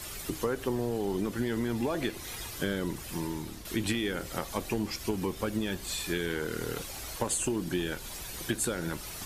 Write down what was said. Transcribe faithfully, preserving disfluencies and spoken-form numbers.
Поэтому, например, в Минблаге э, идея о том, чтобы поднять э, пособие специально